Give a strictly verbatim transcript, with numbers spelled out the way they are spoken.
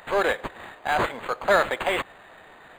Verdict asking for clarification.